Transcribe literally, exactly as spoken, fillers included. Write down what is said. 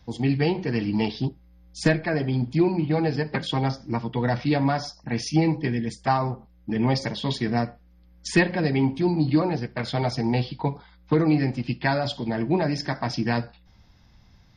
dos mil veinte del INEGI, cerca de veintiún millones de personas, la fotografía más reciente del estado de nuestra sociedad, cerca de veintiún millones de personas en México fueron identificadas con alguna discapacidad